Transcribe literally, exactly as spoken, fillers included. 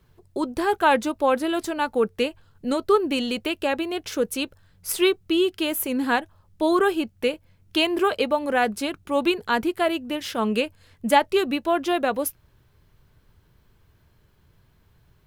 উদ্ধারকার্য পর্যালোচনা করতে নতুন দিল্লিতে ক্যাবিনেট সচিব শ্রী পি কে সিনহার পৌরোহিত্যে কেন্দ্র এবং রাজ্যের প্রবীণ আধিকারিকদের সঙ্গে জাতীয় বিপর্যয় ব্যবস্থা